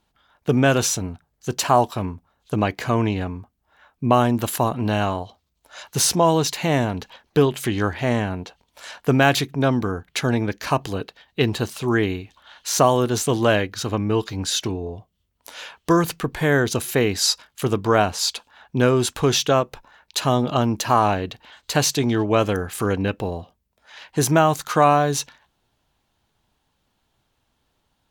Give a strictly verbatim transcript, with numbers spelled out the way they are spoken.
the medicine, the talcum, the meconium, mine the fontanelle, the smallest hand built for your hand, the magic number turning the couplet into three, solid as the legs of a milking stool. Birth prepares a face for the breast, nose pushed up, tongue untied, testing your weather for a nipple. His mouth cries,